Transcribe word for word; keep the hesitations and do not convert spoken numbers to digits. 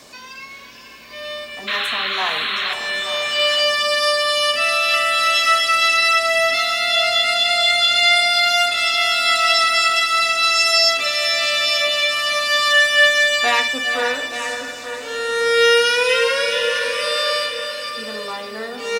And that's our light. Back to first. Even lighter.